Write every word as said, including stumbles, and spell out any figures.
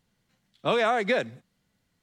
Okay, all right, good.